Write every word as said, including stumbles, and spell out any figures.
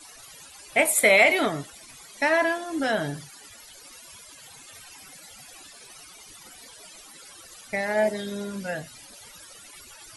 É sério? Caramba! Caramba!